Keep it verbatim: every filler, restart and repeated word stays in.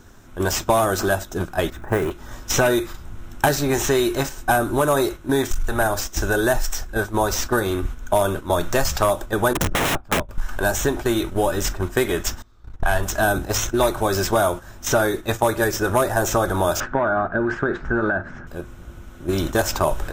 and the spire is left of H P. So as you can see, if um, when I moved the mouse to the left of my screen on my desktop, it went to the laptop, and that's simply what is configured. And um, it's likewise as well. So if I go to the right hand side of my spire, it will switch to the left of the desktop.